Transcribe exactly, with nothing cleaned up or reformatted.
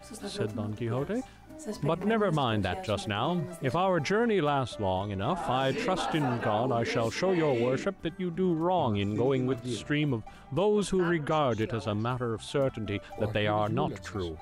said Don Quixote. But never mind that just now. If our journey lasts long enough, I trust in God I shall show your worship that you do wrong in going with the stream of those who regard it as a matter of certainty that they are not true.